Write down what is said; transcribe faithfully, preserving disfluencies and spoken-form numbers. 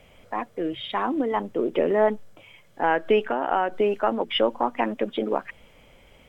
Bác từ sáu mươi lăm tuổi trở lên, à, tuy có à, tuy có một số khó khăn trong sinh hoạt,